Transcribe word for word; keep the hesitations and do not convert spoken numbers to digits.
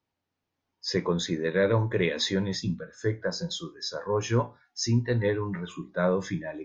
Se consideraron creaciones imperfectas en su desarrollo sin tener un resultado final exacto.